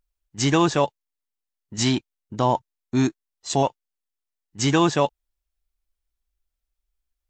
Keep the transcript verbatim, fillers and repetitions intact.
児童書。じ、ど、う、しょ。児童書。